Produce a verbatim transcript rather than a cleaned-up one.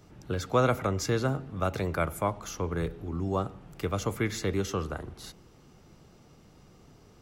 L'esquadra francesa va trencar foc sobre Ulua, que va sofrir seriosos danys.